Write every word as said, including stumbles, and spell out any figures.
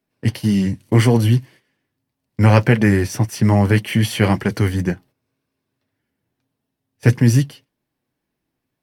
et qui, aujourd'hui, me rappelle des sentiments vécus sur un plateau vide. Cette musique,